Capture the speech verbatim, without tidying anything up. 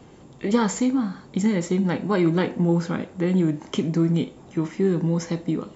ya same ah isn't it the same like what you like most right then you keep doing it you feel the most happy [what]